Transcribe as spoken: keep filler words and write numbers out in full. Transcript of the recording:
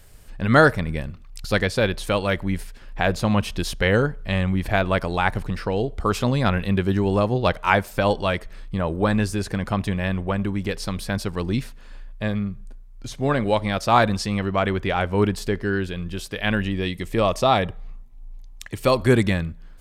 an American again. Because like I said, it's felt like we've had so much despair and we've had like a lack of control personally on an individual level. Like I've felt like, you know, when is this going to come to an end? When do we get some sense of relief? And this morning walking outside and seeing everybody with the I voted stickers and just the energy that you could feel outside, it felt good again